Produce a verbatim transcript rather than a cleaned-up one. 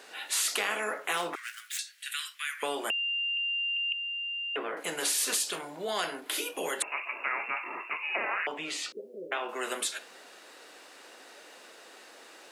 Scatter algorithms developed by Roland in the System one keyboard. All these algorithms